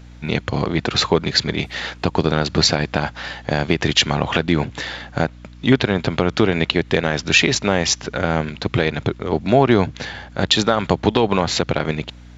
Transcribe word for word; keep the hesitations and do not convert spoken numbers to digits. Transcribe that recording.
po vetroshodnih smeri, tako da nas bo vsaj ta vetrič malo hladil. Jutranje temperature nekje od enajst do šestnajst, topleje ob morju, čez dan pa podobno, se pravi nekje